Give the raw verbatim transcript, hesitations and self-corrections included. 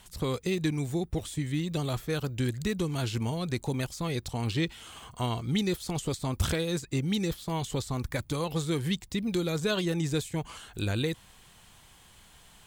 est de nouveau poursuivi dans l'affaire de dédommagement des commerçants étrangers en mille neuf cent soixante-treize et mille neuf cent soixante-quatorze, victimes de la zaïrianisation. La lettre